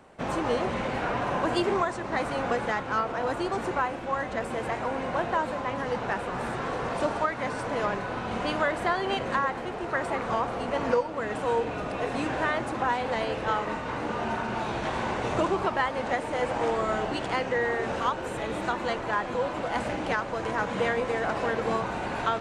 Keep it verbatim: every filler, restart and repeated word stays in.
To me, what's even more surprising was that um, I was able to buy four dresses at only one thousand nine hundred pesos. So four dresses na yun. They were selling it at fifty percent off, even lower. So if you plan to buy like um, Coco Cabana dresses or weekender hops and stuff like that, go to S M Quiapo. They have very very affordable um,